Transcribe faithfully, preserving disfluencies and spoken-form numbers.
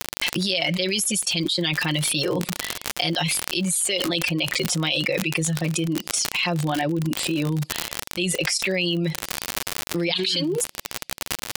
yeah, there is this tension I kind of feel, and I, it is certainly connected to my ego, because if I didn't have one, I wouldn't feel these extreme reactions. Mm.